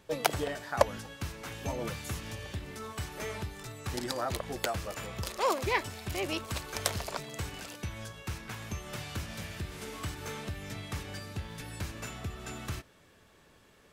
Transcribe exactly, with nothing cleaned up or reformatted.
Garrett Howard, Wallowitz. Maybe he'll have a cool belt buckle. Oh, yeah, maybe.